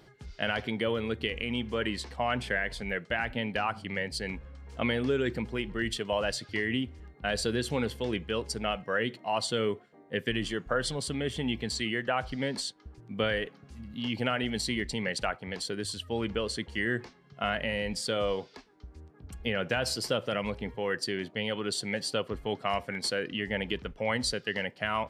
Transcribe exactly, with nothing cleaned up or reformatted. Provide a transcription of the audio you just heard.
and I can go and look at anybody's contracts and their back-end documents, and I mean, literally complete breach of all that security. Uh, so this one is fully built to not break. Also, if it is your personal submission, you can see your documents, but you cannot even see your teammates' documents. So this is fully built secure. Uh, and so, you know, that's the stuff that I'm looking forward to, is being able to submit stuff with full confidence that you're going to get the points, that they're going to count,